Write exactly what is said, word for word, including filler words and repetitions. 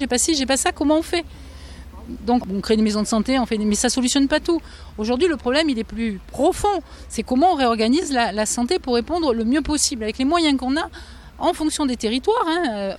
J'ai pas ci, j'ai pas ça, comment on fait ? Donc on crée une maison de santé, on fait, mais ça ne solutionne pas tout. Aujourd'hui, le problème, il est plus profond. C'est comment on réorganise la, la santé pour répondre le mieux possible, avec les moyens qu'on a, en fonction des territoires. Hein.